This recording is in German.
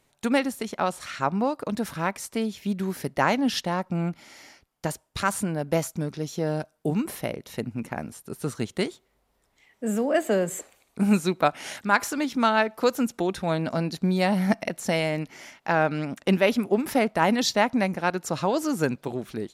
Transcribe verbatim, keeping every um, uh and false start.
Du meldest dich aus Hamburg und du fragst dich, wie du für deine Stärken das passende, bestmögliche Umfeld finden kannst. Ist das richtig? So ist es. Super. Magst du mich mal kurz ins Boot holen und mir erzählen, ähm, in welchem Umfeld deine Stärken denn gerade zu Hause sind beruflich?